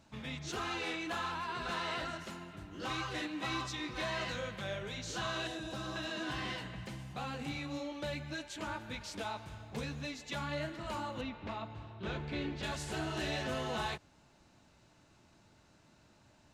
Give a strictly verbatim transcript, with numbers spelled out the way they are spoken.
Between our minds, we can be together very soon. But he will make the traffic stop with his giant lollipop, looking just a little like